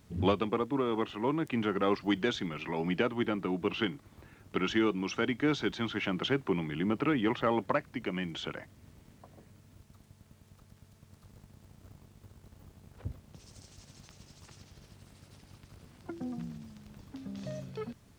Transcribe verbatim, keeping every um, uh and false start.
La temperatura a Barcelona, quinze graus vuit dècimes, la humitat vuitanta-u per cent. Pressió atmosfèrica, set-cents seixanta-set coma un mil·límetre i el cel pràcticament serè.